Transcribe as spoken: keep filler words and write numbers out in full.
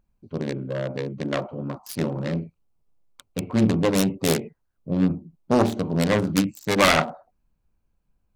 Del de dell'automazione e quindi ovviamente un posto come la Svizzera